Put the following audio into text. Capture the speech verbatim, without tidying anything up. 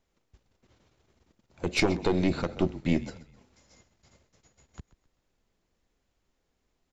О чем-то лихо тупит.